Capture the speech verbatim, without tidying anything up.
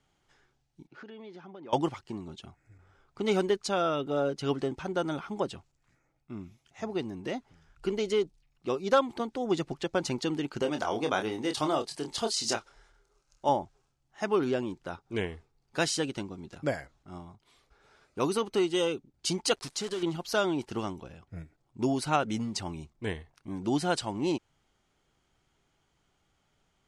흐름이 이제 한번 역으로 바뀌는 거죠. 근데 현대차가 제가 볼 때는 판단을 한 거죠. 음, 해보겠는데. 근데 이제 이 다음부터는 또 이제 복잡한 쟁점들이 그 다음에 나오게 마련인데 저는 어쨌든 첫 시작, 어 해볼 의향이 있다. 네. 가 시작이 된 겁니다. 네. 어 여기서부터 이제 진짜 구체적인 협상이 들어간 거예요. 음. 노사 민정이. 네. 음, 노사 정이